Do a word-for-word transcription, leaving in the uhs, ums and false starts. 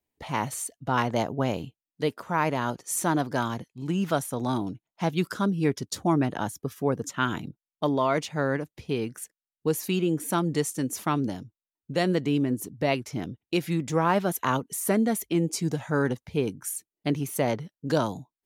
pass by that way. They cried out, "Son of God, leave us alone. Have you come here to torment us before the time?" A large herd of pigs was feeding some distance from them. Then the demons begged him, "If you drive us out, send us into the herd of pigs." And he said, "Go."